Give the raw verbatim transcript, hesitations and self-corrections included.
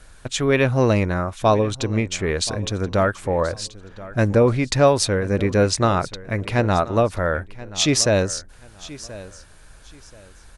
infatuated Helena follows Demetrius into the dark forest, and though he tells her that he does not and cannot love her, she says,